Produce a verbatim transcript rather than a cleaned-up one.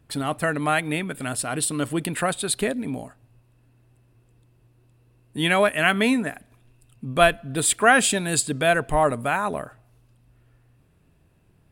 And I'll turn to Mike Nemeth and I say, I just don't know if we can trust this kid anymore. You know what? And I mean that. But discretion is the better part of valor.